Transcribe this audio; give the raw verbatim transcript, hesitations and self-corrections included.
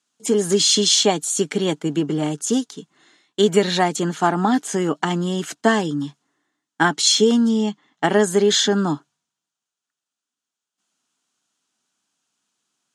защищать секреты библиотеки и держать информацию о ней в тайне. Общение разрешено.